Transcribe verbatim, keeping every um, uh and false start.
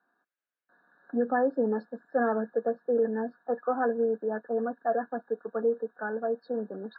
Juba esimestest sõnavõttudest ilmnes, et kohalviibijad ei mõtle rahvastikupoliitika all vaid sündimusele.